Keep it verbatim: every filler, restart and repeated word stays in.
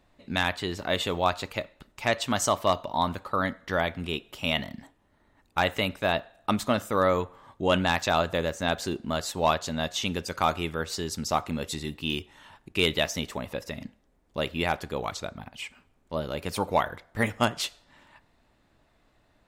matches, I should watch a ca- catch myself up on the current Dragon Gate canon. I think that I'm just going to throw one match out there that's an absolute must-watch, and that's Shingo Takagi versus Masaki Mochizuki, Gate of Destiny twenty fifteen. Like, you have to go watch that match. Like, it's required, pretty much.